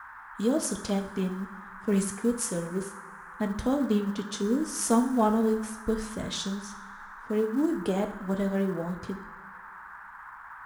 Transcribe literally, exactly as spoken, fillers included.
He also thanked him for his good service and told him to choose some one of his possessions, for he would get whatever he wanted.